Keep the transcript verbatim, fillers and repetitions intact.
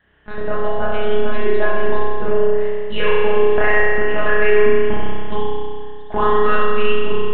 Novamente ele já me mostrou, e eu confesso que ela veio no fundo quando eu vi